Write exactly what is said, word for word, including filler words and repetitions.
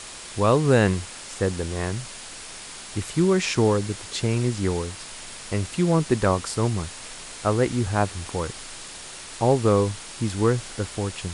"Well then," said the man, "if you are sure that the chain is yours, and if you want the dog so much, I'll let you have him for it, although he's worth a fortune."